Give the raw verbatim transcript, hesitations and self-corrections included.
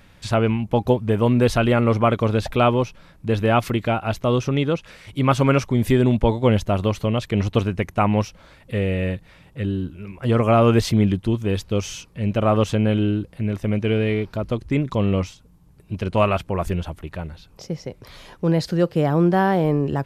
Se sabe un poco de dónde salían los barcos de esclavos desde África a Estados Unidos y más o menos coinciden un poco con estas dos zonas que nosotros detectamos eh, el mayor grado de similitud de estos enterrados en el, en el cementerio de Catoctin con los entre todas las poblaciones africanas. Sí, sí. Un estudio que ahonda en la